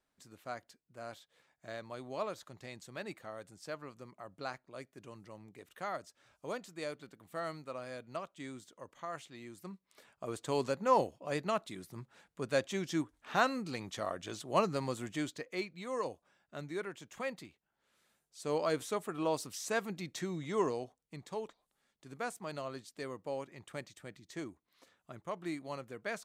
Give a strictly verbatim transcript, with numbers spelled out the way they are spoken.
to the fact that uh, my wallet contained so many cards and several of them are black like the Dundrum gift cards. I went to the outlet to confirm that I had not used or partially used them. I was told that no, I had not used them, but that due to handling charges, one of them was reduced to eight euro and the other to twenty. So I've suffered a loss of seventy-two euro in total. To the best of my knowledge, they were bought in twenty twenty-two. I'm probably one of their best